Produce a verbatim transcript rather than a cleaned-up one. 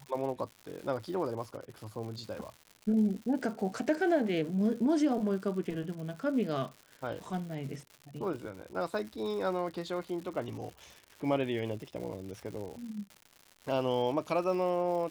どんなものかって、なんか聞いたことありますか？エクソソーム自体は。うん、なんかこう、カタカナでも文字は思い浮かぶけど、でも中身がはい。わかんないです。やっぱり。そうですよね。なんか最近、あの、化粧品とかにも含まれるようになってきたものなんですけど、うん。あの、まあ、体の